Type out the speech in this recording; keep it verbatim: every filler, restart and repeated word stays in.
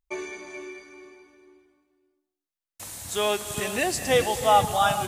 So in this tabletop line,